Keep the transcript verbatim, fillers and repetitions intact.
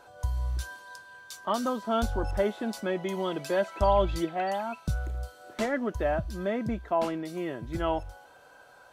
On those hunts where patience may be one of the best calls you have, paired with that may be calling the hens. You know,